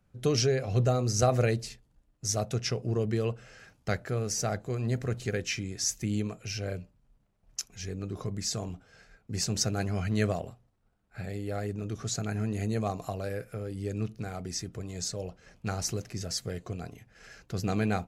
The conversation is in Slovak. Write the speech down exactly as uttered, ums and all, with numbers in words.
To, že ho dám zavrieť za to, čo urobil, tak sa ako neprotirečí s tým, že, že jednoducho by som, by som sa na ňo hneval. Hej, ja jednoducho sa na ňo nehnevám, ale je nutné, aby si poniesol následky za svoje konanie. To znamená,